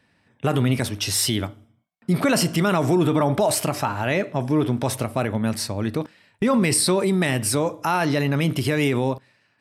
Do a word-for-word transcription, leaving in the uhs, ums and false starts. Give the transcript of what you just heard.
la domenica successiva. In quella settimana ho voluto però un po' strafare, ho voluto un po' strafare come al solito, e ho messo in mezzo agli allenamenti che avevo